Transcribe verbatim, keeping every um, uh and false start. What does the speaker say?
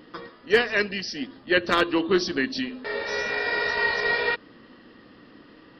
ye N D C ye ta jokwesi nechi